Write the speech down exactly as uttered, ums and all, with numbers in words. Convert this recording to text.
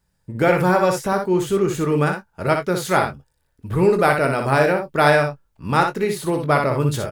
गर्भावस्थाको सुरु सुरुमा रक्तस्राव भ्रूणबाट नभएर प्रायः मातृ स्रोतबाट हुन्छ।